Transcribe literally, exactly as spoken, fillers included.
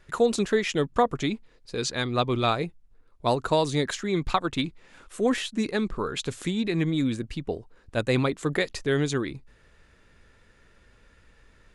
The concentration of property, says M. Laboulaye, while causing extreme poverty, forced the emperors to feed and amuse the people, that they might forget their misery.